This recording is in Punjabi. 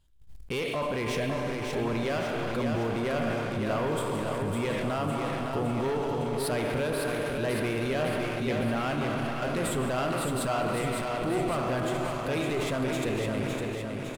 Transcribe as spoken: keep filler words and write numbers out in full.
ਇਹ operation Korea, Cambodia, Laos, Vietnam, Congo, cypress, Liberia, ਲਿਬਨਾਨ ਅਤੇ ਸੁਡਾਨ ਸੰਸਾਰ ਦੇ ਭੂ ਭਾਗਾਂ 'ਚ ਕਈ ਦੇਸ਼ਾਂ ਵਿੱਚ ਚੱਲੇ ਹਨ।